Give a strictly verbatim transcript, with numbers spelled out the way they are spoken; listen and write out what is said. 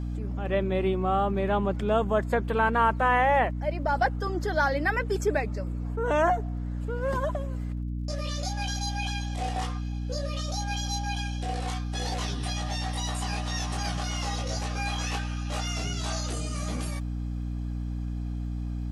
अरे मेरी माँ, मेरा मतलब व्हाट्सएप चलाना आता है। अरे बाबा तुम चला लेना, मैं पीछे बैठ जाऊँ।